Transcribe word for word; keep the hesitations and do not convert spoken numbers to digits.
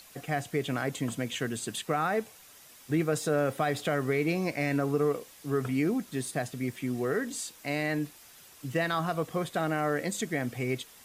podcast page on iTunes, make sure to subscribe. Leave us a five-star rating and a little review. Just has to be a few words. And then I'll have a post on our Instagram page